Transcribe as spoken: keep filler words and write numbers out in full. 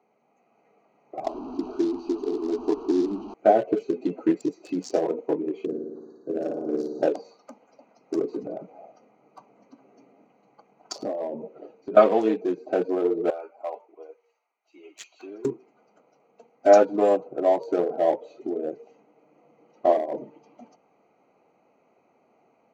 Um, increases in lipoprotein factors, so decreases T cell inflammation. Uh, as Tezolizumab. Um, so not only does Tezolizumab help with T H two asthma, it also helps with um,